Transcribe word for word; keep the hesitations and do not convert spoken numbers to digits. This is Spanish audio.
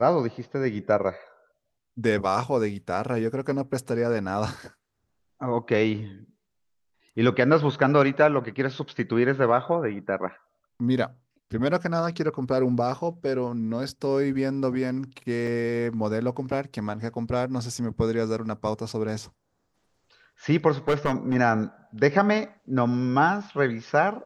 Nada, dijiste de guitarra. De bajo, de guitarra, yo creo que no prestaría de nada. Ah, ok. ¿Y lo que andas buscando ahorita, lo que quieres sustituir es de bajo o de guitarra? Mira, primero que nada quiero comprar un bajo, pero no estoy viendo bien qué modelo comprar, qué marca comprar. No sé si me podrías dar una pauta sobre eso. Sí, por supuesto. Mira, déjame nomás revisar